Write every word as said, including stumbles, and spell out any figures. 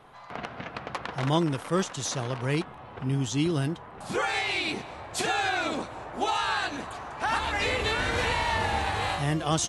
Among the first to celebrate, New Zealand. Three, two, one, Happy New Year! And Australia.